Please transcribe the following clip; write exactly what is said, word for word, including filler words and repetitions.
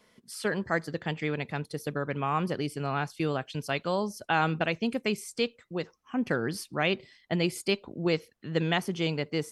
certain parts of the country when it comes to suburban moms, at least in the last few election cycles. Um, but I think if they stick with hunters, right, and they stick with the messaging that this